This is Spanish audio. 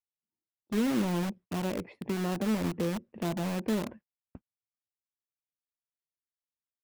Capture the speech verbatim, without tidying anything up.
Y uno era extremadamente trabajador.